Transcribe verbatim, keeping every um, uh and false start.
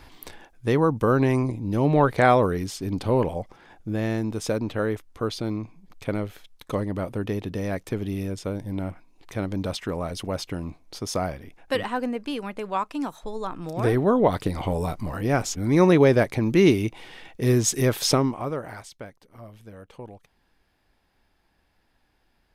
they were burning no more calories in total than the sedentary person kind of going about their day-to-day activity as a, in a kind of industrialized Western society. But how can they be? Weren't they walking a whole lot more? They were walking a whole lot more, yes. And the only way that can be is if some other aspect of their total